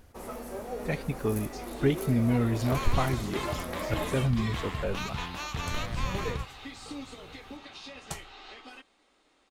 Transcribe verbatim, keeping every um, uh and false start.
Technically, breaking the mirror is not five years, but seven years of bad luck.